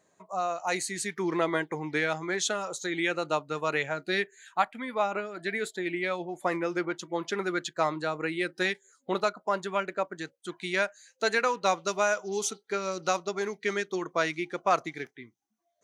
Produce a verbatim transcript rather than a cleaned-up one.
ICC tournament ਹੁੰਦੇ ਆ, ਹਮੇਸ਼ਾ ਆਸਟ੍ਰੇਲੀਆ ਦਾ ਦਬਦਬਾ ਰਿਹਾ ਤੇ ਅੱਠਵੀਂ ਵਾਰ ਜਿਹੜੀ ਆਸਟ੍ਰੇਲੀਆ ਉਹ ਫਾਈਨਲ ਦੇ ਵਿੱਚ ਪਹੁੰਚਣ ਦੇ ਵਿੱਚ ਕਾਮਯਾਬ ਰਹੀ ਹੈ ਤੇ ਹੁਣ ਤੱਕ ਪੰਜ ਵਰਲਡ ਕੱਪ ਜਿੱਤ ਚੁੱਕੀ ਹੈ। ਤਾਂ ਜਿਹੜਾ ਉਹ ਦਬਦਬਾ ਹੈ ਉਸ ਦਬਦਬੇ ਨੂੰ ਕਿਵੇਂ ਤੋੜ ਪਾਏਗੀ ਇੱਕ ਭਾਰਤੀ ਕ੍ਰਿਕਟ ਟੀਮ?